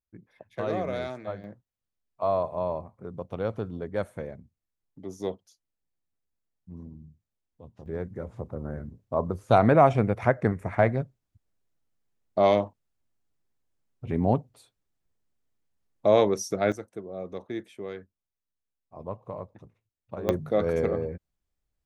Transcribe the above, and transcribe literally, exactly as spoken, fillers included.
طيب حجارة ماشي طيب. يعني. اه اه البطاريات الجافة يعني. بالظبط. مم. بطاريات جافة تمام. طب بتستعملها عشان تتحكم في حاجة؟ اه. ريموت؟ اه بس عايزك تبقى دقيق شوية. أدق أكتر. أدق طيب أكتر. آه.